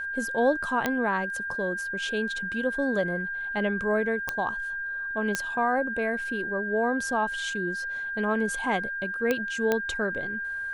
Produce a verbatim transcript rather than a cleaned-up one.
His old cotton rags of clothes were changed to beautiful linen and embroidered cloth. On his hard, bare feet were warm, soft shoes, and on his head a great jeweled turban.